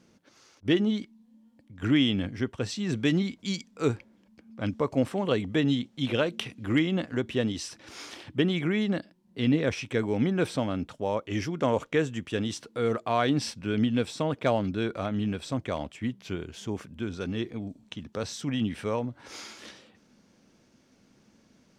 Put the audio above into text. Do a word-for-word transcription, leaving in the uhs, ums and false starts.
Benny Green, je précise Benny I E, à ne pas confondre avec Benny Y Green, le pianiste. Benny Green est né à Chicago en mille neuf cent vingt-trois et joue dans l'orchestre du pianiste Earl Hines de mille neuf cent quarante-deux à mille neuf cent quarante-huit, euh, sauf deux années où qu'il passe sous l'uniforme.